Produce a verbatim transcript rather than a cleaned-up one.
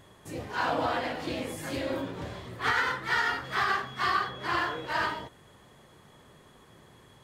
I wanna kiss you. Ah, ah, ah, ah, ah, ah.